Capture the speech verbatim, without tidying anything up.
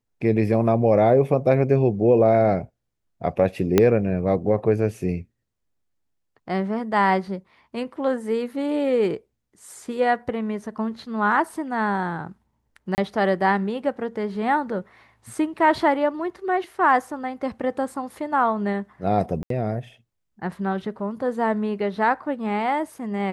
que eles iam namorar e o fantasma derrubou lá a prateleira, né? Alguma coisa assim. É verdade. Inclusive, se a premissa continuasse na, na história da amiga protegendo, se encaixaria muito mais fácil na interpretação final, né? Ah, também acho. Afinal de contas, a amiga já conhece, né?